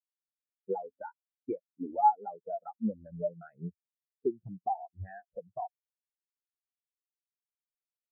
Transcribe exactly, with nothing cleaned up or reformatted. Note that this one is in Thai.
เราจะเก็บหรือว่าเราจะรับเงินนั้นไว้ไหมซึ่งคำตอบนะฮะผมตอบ